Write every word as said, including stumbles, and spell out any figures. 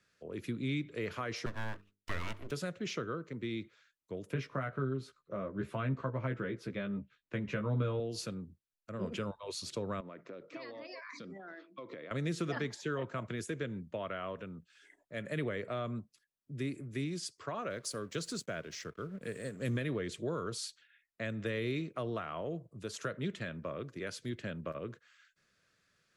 If you eat a high sugar, it doesn't have to be sugar. It can be Goldfish crackers, uh, refined carbohydrates. Again, think General Mills, and I don't know, General Mills is still around, like uh, Kellogg's. Yeah, and, okay, I mean, these are the yeah. big cereal companies. They've been bought out, and and anyway, um, the these products are just as bad as sugar, in, in many ways worse, and they allow the strep mutan bug, the S mutan bug,